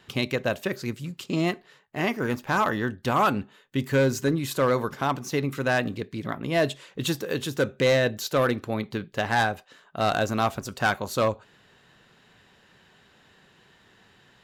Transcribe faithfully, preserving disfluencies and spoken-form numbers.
can't get that fixed. Like if you can't anchor against power, you're done, because then you start overcompensating for that and you get beat around the edge. It's just it's just a bad starting point to, to have uh, as an offensive tackle. So